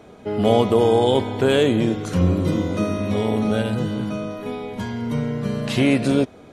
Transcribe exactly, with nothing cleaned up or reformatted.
戻ってゆくのね気づ